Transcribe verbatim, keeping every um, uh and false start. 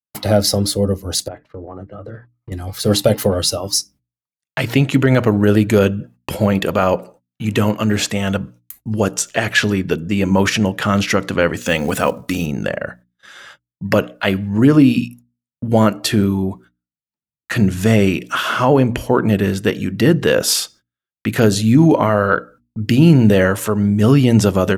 to have some sort of respect for one another, you know, so respect for ourselves. I think you bring up a really good point about you don't understand what's actually the, the emotional construct of everything without being there. But I really want to convey how important it is that you did this, because you are being there for millions of other